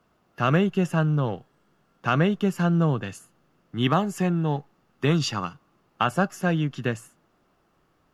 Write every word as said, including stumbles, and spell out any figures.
ため池山王、ため池山王です。にばん線の電車は浅草行きです。